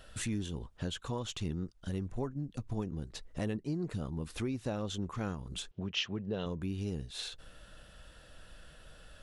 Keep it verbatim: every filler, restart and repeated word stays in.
refusal has cost him an important appointment and an income of three thousand crowns, which would now be his.